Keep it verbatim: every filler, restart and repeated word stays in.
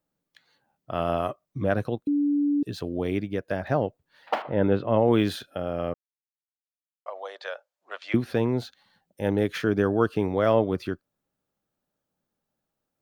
Uh, medical is a way to get that help, and there's always uh, a way to review things and make sure they're working well with your